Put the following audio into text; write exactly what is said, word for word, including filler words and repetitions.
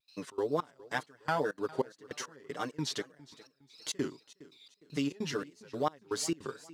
for a while after Howard requested a trade on Instagram. two. The injuries of wide receiver